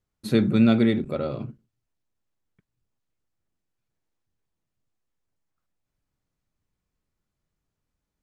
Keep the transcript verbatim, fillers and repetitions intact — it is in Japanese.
それぶん殴れるから、